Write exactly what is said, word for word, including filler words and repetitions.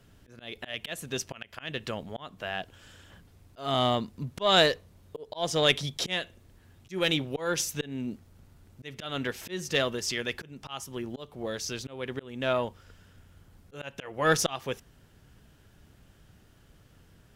And I, I guess at this point, I kind of don't want that. Um, but also, like, he can't do any worse than they've done under Fizdale this year. They couldn't possibly look worse. There's no way to really know that they're worse off with